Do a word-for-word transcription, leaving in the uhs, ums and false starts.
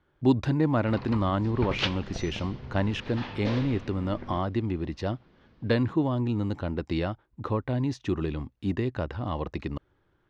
ബുദ്ധന്റെ മരണത്തിന് നാന്നൂറ് വർഷങ്ങൾക്ക് ശേഷം കനിഷ്കൻ എങ്ങനെ എത്തുമെന്ന് ആദ്യം വിവരിച്ച ഡൻഹുവാങ്ങിൽ നിന്ന് കണ്ടെത്തിയ ഖോട്ടാനീസ് ചുരുളിലും ഇതേ കഥ ആവർത്തിക്കുന്നു.